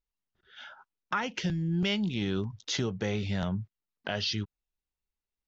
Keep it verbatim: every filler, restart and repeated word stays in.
I commend you to obey him as you